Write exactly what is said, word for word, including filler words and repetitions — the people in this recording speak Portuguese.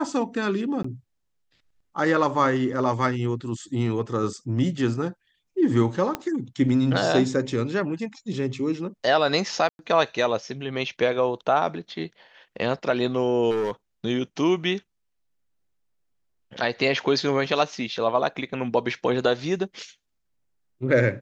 o que tem ali, mano. Aí ela vai, ela vai em outros, em outras mídias, né? E vê o que ela quer. Porque menino de É, seis sete anos já é muito inteligente hoje, né? ela nem sabe o que ela quer, ela simplesmente pega o tablet, entra ali no, no YouTube, aí tem as coisas que normalmente ela assiste. Ela vai lá, clica no Bob Esponja da vida, É.